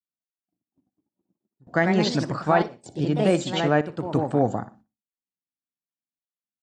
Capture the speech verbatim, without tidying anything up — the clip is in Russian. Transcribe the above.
Конечно, похвалить, передайте человеку тупого.